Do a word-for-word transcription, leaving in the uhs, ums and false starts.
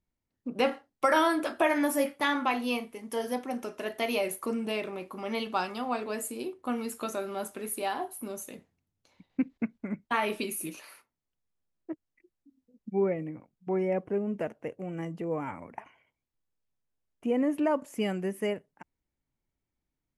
De pronto, pero no soy tan valiente, entonces de pronto trataría de esconderme como en el baño o algo así, con mis cosas más preciadas, no sé. Está difícil. Bueno, voy a preguntarte una yo ahora. Tienes la opción de ser